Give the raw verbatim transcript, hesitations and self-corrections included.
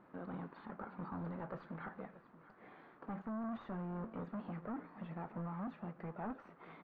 The lamp I brought from home, and I got this from Target. Next thing I'm going to show you is my hamper, which I got from Ross for like three bucks.